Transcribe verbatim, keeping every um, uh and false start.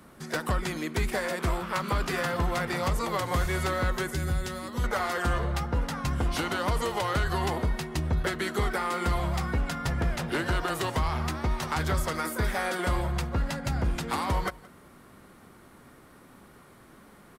They're calling me big head, oh, I'm not there, oh. I dey hustle for money, so everything I do, I go die, oh. She dey hustle for ego, baby go down low. You give me so far, I just wanna say hello.